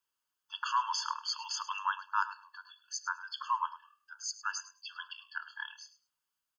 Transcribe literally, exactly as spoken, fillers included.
The chromosomes also unwind back into the expanded chromatin that is present during the interphase.